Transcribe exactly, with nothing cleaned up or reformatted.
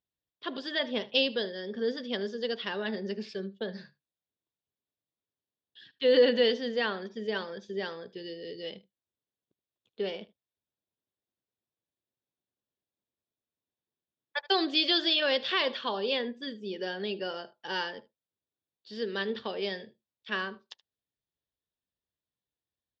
他不是在填 A 本人，可能是填的是这个台湾人这个身份。对对对，是这样的是这样的是这样的，对对对对。对。他动机就是因为太讨厌自己的那个呃，就是蛮讨厌他